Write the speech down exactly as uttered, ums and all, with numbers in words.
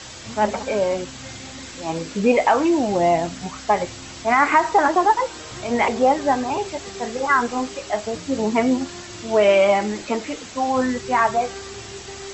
فرق آه، يعني كبير قوي ومختلف. يعني انا حاسه مثلا ان اجيال زمان كانت التربيه عندهم شيء اساسي مهم، وكان في اصول، في عادات